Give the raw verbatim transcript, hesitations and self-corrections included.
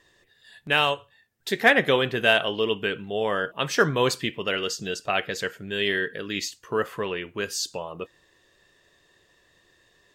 Now, to kind of go into that a little bit more, I'm sure most people that are listening to this podcast are familiar, at least peripherally, with Spawn. But